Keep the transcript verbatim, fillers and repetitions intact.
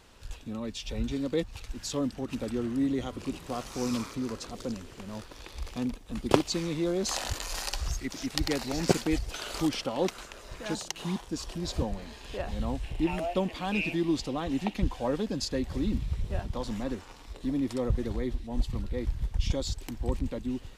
you know, it's changing a bit. It's so important that you really have a good platform and feel what's happening, you know. And, and the good thing here is, if, if you get once a bit pushed out, yeah. just keep the skis going, yeah. you know. Even don't panic if you lose the line. If you can carve it and stay clean, yeah. it doesn't matter. Even if you're a bit away once from a gate, it's just important that you